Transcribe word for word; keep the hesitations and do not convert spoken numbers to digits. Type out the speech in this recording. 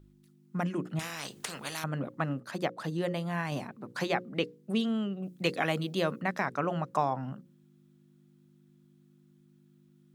มันหลุดง่าย ถึงเวลามันแบบมันขยับเขยื้อนได้ง่ายอะ แบบขยับ เด็กวิ่ง เด็กอะไรนิดเดียว หน้ากากก็ลงมากอง